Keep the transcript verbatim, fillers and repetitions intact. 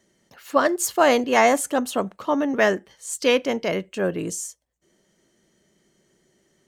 Funds for N D I S comes from Commonwealth, state and territories.